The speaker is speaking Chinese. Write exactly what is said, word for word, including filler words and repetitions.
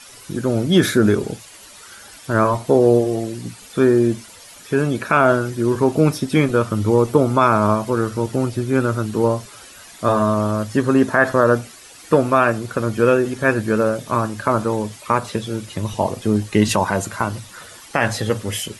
一种意识流。然后最其实你看比如说宫崎骏的很多动漫啊，或者说宫崎骏的很多呃吉卜力拍出来的动漫，你可能觉得一开始觉得啊，你看了之后它其实挺好的，就是给小孩子看的，但其实不是，